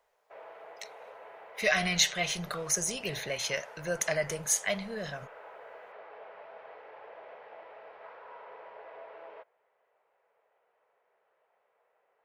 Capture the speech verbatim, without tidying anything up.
Für eine entsprechend große Siegelfläche wird allerdings ein höherer